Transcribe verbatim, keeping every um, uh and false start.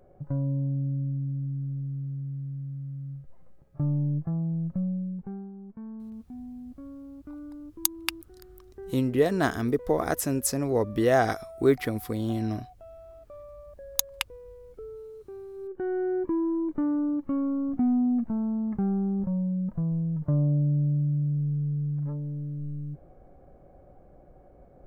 Ndua na ambepɔ atenten wɔ bea a wɔatwa mfonyin no.